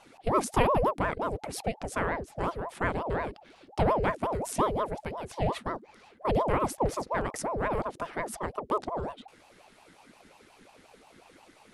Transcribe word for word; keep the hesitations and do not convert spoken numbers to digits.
He was standing above me, perspectives eyes late on Friday night, doing nothing and seeing everything as usual, when he noticed Missus Willox ran out of the house like a big orange.